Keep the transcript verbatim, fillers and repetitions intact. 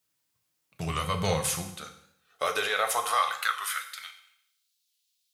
Båda var barfota och hade redan fått valkar på fötterna.